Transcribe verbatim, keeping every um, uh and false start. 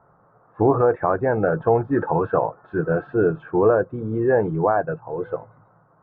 符合条件的中继投手指的是除了第一任以外的投手。